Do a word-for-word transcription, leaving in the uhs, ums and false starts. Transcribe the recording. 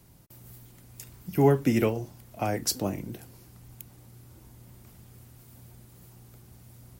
"Your beetle," I explained.